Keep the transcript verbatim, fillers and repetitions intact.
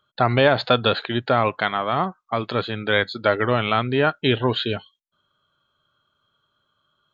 També ha estat descrita al Canadà, altres indrets de Groenlàndia i Rússia.